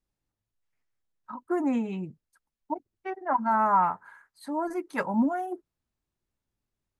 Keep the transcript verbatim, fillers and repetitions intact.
特に、こういうのが、正直思い